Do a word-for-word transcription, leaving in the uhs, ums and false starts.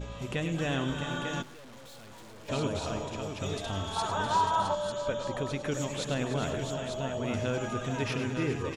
He came down, over, but because he could not stay away when he heard of the condition of Deirdre.